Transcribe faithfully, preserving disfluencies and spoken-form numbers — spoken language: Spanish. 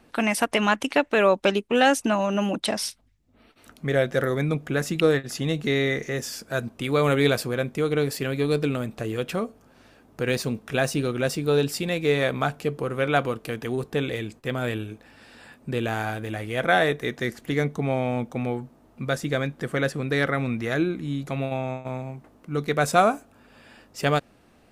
con esa temática, pero películas no, no muchas. Mira, te recomiendo un clásico del cine que es antigua, una película súper antigua, creo que si no me equivoco es del noventa y ocho, pero es un clásico, clásico del cine que más que por verla porque te guste el, el tema del, de la, de la guerra, eh, te, te explican cómo, cómo básicamente fue la Segunda Guerra Mundial y cómo lo que pasaba. Se llama